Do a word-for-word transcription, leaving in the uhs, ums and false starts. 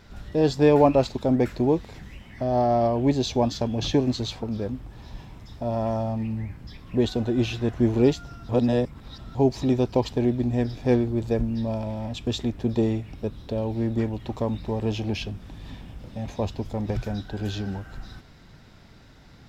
as they want us to come back to work. Uh, we just want some assurances from them um, based on the issues that we've raised. And, uh, hopefully the talks that we've been have, having with them, uh, especially today, that uh, we'll be able to come to a resolution and for us to come back and to resume work.